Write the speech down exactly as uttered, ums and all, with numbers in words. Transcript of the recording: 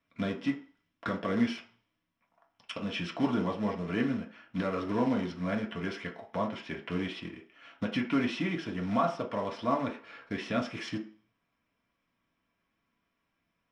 найти компромисс, значит, с курдами, возможно, временный, для разгрома и изгнания турецких оккупантов с территории Сирии. На территории Сирии, кстати, масса православных христианских святых.